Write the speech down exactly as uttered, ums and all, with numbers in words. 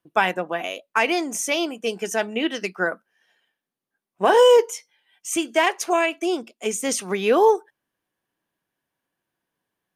by the way. I didn't say anything because I'm new to the group. What? See, that's why I think, is this real?